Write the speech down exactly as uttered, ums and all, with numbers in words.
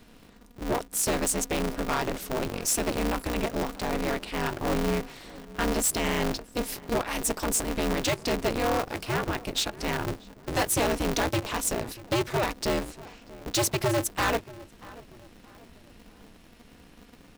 what service is being provided for you so that you're not going to get locked out of your account, or you understand if your ads are constantly being rejected that your account might get shut down. That's the other thing. Don't be passive. Be proactive. Just because it's out of